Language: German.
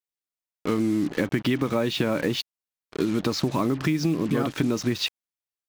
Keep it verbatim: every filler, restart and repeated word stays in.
ähm, R P G-Bereich ja echt, wird das hoch angepriesen und ja. Leute finden das richtig.